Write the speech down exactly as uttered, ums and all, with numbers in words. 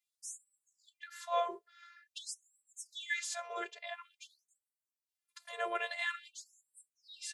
to flow. Just it's very similar to animal. You know, when an animal